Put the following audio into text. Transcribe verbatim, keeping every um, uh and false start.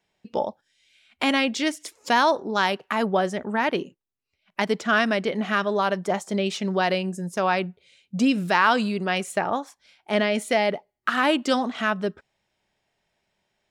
people. And I just felt like I wasn't ready. At the time, I didn't have a lot of destination weddings. And so I devalued myself. And I said, I don't have the